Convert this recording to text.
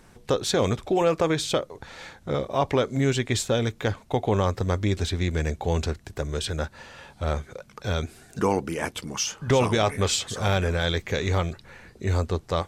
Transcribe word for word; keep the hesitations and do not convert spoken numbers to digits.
Se on nyt kuunneltavissa Apple Musicissa, eli kokonaan tämä Beatlesin viimeinen konsertti tämmöisenä ää, ää, Dolby Atmos. Dolby Atmos äänenä, eli ihan, ihan tota,